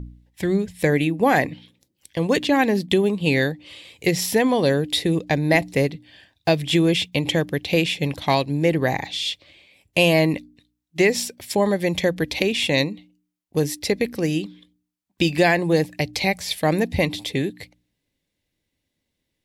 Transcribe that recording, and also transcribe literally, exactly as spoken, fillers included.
through thirty-one. And what John is doing here is similar to a method of Jewish interpretation called midrash. And this form of interpretation was typically begun with a text from the Pentateuch,